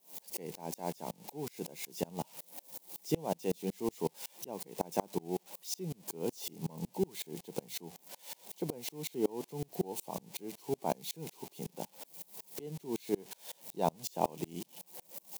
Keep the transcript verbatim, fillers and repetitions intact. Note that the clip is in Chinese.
给大家讲故事的时间了。今晚建勋叔叔要给大家读《性格启蒙故事》这本书。这本书是由中国纺织出版社出品的，编著是杨小黎，